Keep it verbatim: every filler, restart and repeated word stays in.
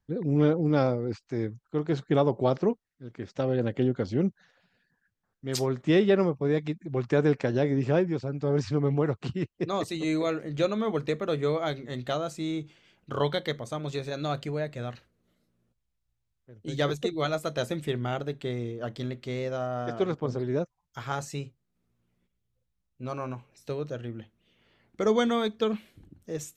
una, una, este, creo que es grado cuatro, el que estaba en aquella ocasión. Me volteé y ya no me podía qui- voltear del kayak y dije, ay, Dios santo, a ver si no me muero aquí. No, sí, yo igual, yo no me volteé, pero yo en, en cada así roca que pasamos, yo decía, no, aquí voy a quedar. Y ya ves que Perfecto. igual hasta te hacen firmar de que a quién le Es tu queda. con- responsabilidad. Ajá, sí. No, no, no, estuvo terrible. Pero bueno, Héctor, este...